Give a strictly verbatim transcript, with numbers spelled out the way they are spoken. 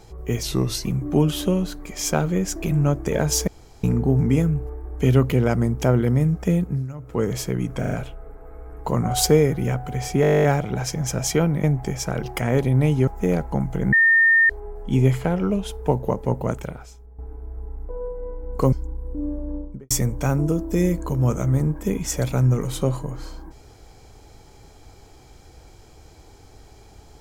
Esos impulsos que sabes que no te hacen ningún bien, pero que lamentablemente no puedes evitar. Conocer y apreciar las sensaciones antes al caer en ello te a comprender y dejarlos poco a poco atrás. Con... sentándote cómodamente y cerrando los ojos.